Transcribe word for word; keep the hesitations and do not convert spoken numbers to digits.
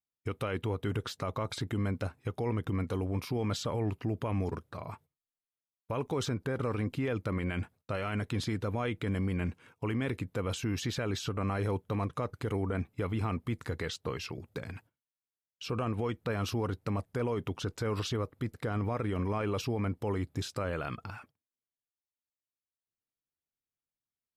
jota ei tuhatyhdeksänsataakaksikymmentä- ja kolmekymmentäluvun Suomessa ollut lupa murtaa. Valkoisen terrorin kieltäminen, tai ainakin siitä vaikeneminen, oli merkittävä syy sisällissodan aiheuttaman katkeruuden ja vihan pitkäkestoisuuteen. Sodan voittajan suorittamat teloitukset seurasivat pitkään varjon lailla Suomen poliittista elämää.